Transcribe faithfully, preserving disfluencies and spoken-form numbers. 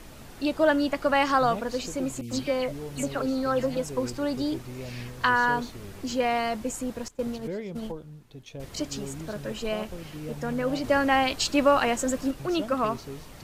je kolem ní takové halo, protože si myslím, že by to o ní mělo vědět spoustu lidí a že by si ji prostě měli přečíst, protože je to neuvěřitelné čtivo a já jsem zatím u nikoho